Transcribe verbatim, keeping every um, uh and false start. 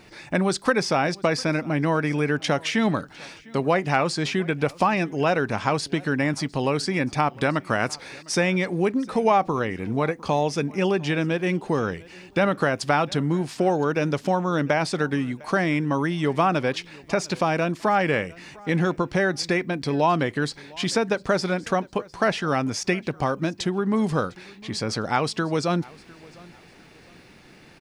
and was criticized by Senate Minority Leader Chuck Schumer. The White House issued a defiant letter to House Speaker Nancy Pelosi and top Democrats, saying it wouldn't cooperate in what it calls an illegitimate inquiry. Democrats vowed to move forward, and the former ambassador to Ukraine, Marie Yovanovitch, testified on Friday. In her prepared statement to lawmakers, she said that President Trump put pressure on the State Department to remove her. She says her ouster was unfair.